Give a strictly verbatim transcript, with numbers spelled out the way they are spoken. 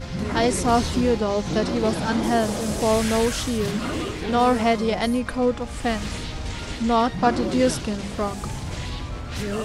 I saw Theodulf that he was unhelmed and bore no shield, nor had he any coat of fence, naught but a deerskin frock.